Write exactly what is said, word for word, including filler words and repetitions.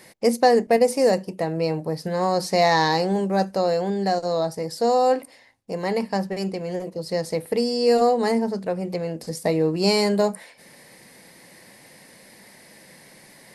Es pa- parecido aquí también, pues, ¿no? O sea, en un rato en un lado hace sol, eh, manejas veinte minutos y hace frío, manejas otros veinte minutos está lloviendo.